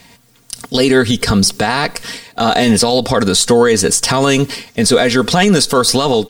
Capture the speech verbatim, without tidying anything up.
Later, he comes back, uh, and it's all a part of the story as it's telling. And so as you're playing this first level,